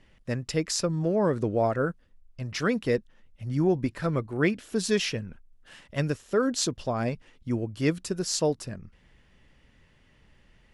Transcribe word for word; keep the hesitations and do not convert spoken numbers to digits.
Then take some more of the water and drink it, and you will become a great physician. And the third supply you will give to the Sultan."